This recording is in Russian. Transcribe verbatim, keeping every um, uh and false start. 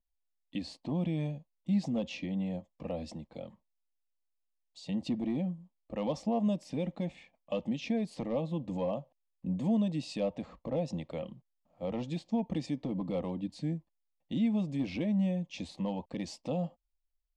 История и значение праздника. В сентябре православная церковь отмечает сразу два двунадесятых праздника – Рождество Пресвятой Богородицы и Воздвижение Честного Креста.